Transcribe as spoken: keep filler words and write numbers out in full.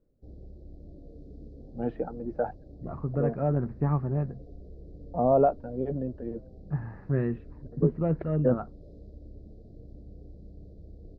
ماشي يا عم، دي سهلة. لا خد بالك، خلاص. اه ده انا في سياحة وفنادق. اه لا، تعجبني انت كده. ماشي. بص بقى السؤال ده بقى.